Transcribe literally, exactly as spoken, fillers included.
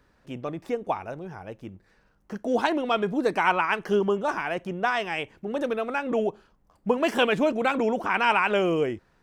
กินตอนนี้เที่ยงกว่าแล้วไม่หาอะไรกินคือกูให้มึงมาเป็นผู้จัดการร้านคือมึงก็หาอะไรกินได้ไงมึงไม่จำเป็นต้องมานั่งดูมึงไม่เคยมาช่วยกูนั่งดูลูกค้าหน้าร้านเลย